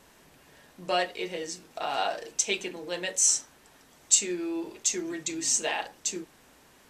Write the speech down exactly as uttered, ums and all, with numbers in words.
but it has uh, taken limits to to reduce that, to